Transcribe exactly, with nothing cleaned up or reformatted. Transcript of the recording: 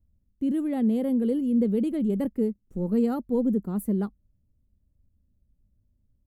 திருவிழா நேரங்களில் இந்த வெடிகள் எதற்கு? புகையா போகுது காசெல்லாம்.